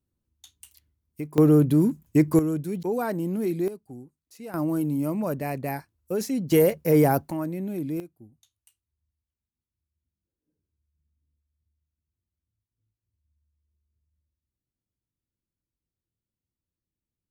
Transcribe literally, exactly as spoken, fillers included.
Ìkòròdú Ìkòròdú ó wà nínú ìlú Èkó tí àwọn ènìyàn mọ̀ dáadáa, ó sì jẹ́ ẹ̀yà kan nínú ìlú Èkó.